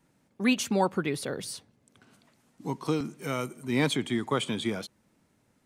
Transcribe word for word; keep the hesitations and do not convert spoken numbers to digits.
reach more producers? Well, clearly, uh, the answer to your question is yes.